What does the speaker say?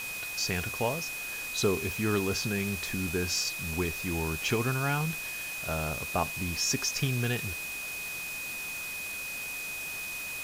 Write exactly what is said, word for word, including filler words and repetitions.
Santa Claus. So if you're listening to this with your children around, uh, about the sixteen minute